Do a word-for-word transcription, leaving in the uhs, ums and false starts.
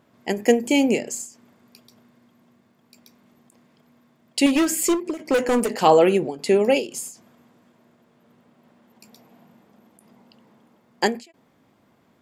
and continuous. To use, simply click on the color you want to erase. Uncheck